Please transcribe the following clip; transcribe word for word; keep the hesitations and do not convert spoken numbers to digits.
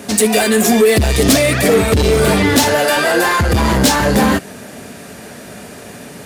언젠가는 후회하게 될 거야.